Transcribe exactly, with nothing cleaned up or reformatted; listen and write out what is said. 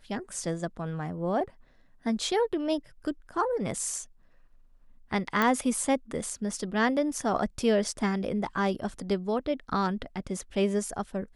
youngsters upon my word, and sure to make good colonists." And as he said this, Mister Brandon saw a tear stand in the eye of the devoted aunt at his praises of her